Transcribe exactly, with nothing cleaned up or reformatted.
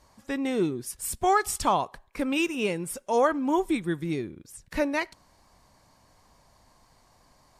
The news, sports talk, comedians, or movie reviews. Connect